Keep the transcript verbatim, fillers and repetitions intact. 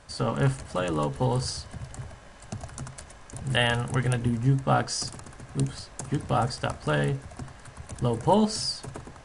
So if play low pulse, then we're gonna do jukebox, oops, jukebox.play low pulse,